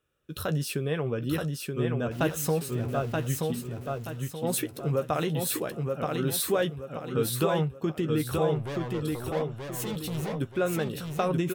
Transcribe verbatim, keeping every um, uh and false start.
traditionnel, on va dire, traditionnel, on n'a pas de sens, n'a pas, pas de sens, n'a pas, pas du sens. Ensuite, on va parler du swipe. On va parler le swipe, le down côté de l'écran, côté de l'écran, c'est utilisé de plein de manières. Par défaut,